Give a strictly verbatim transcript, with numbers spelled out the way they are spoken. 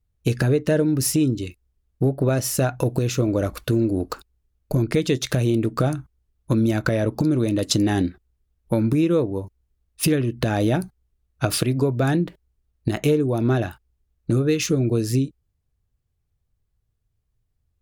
ekaba etarimu busingye bw'okubaasa okweshongora kutunguuka. Konka ekyo kikahinduka omu myaka ya rukumi rwenda kinaana. Omu bwire obwo, Phil Lutaya, Afrigo Band na Eli Wamala nibo beshongozi